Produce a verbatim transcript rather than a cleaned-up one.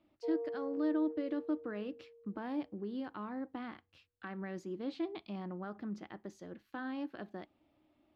Took a little bit of a break, but we are back. I'm Rosie Vision, and welcome to episode five of the